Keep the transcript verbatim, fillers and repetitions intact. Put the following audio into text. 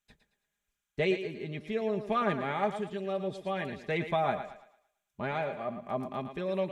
Day, and you're feeling fine. My oxygen level's fine. It's day five. My, I'm, I'm, I'm feeling okay.